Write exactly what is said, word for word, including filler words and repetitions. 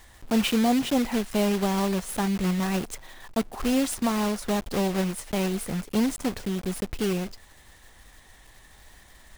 When she mentioned her farewell of Sunday night, a queer smile swept over his face and instantly disappeared.